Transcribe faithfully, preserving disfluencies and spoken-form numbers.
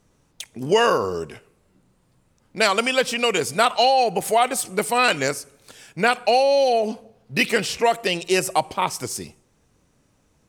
word. Now, let me let you know this. Not all, before I just define this, not all deconstructing is apostasy.